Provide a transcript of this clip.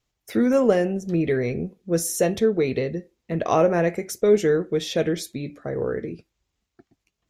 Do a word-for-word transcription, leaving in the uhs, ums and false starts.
Through-the-lens metering was center-weighted, and automatic exposure was shutter speed priority.